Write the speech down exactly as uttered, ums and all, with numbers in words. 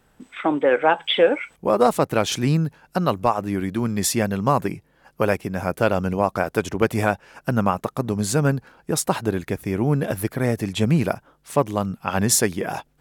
from the rapture. وأضافت راشلين أن البعض يريدون نسيان الماضي، ولكنها ترى من واقع تجربتها أن مع تقدم الزمن يستحضر الكثيرون الذكريات الجميلة فضلا عن السيئة.